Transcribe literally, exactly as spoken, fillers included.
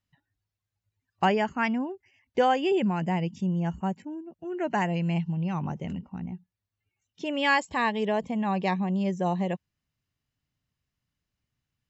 آیا خانوم، دایه مادر کیمیا خاتون، اون رو برای مهمونی آماده میکنه. کیمیا از تغییرات ناگهانی ظاهر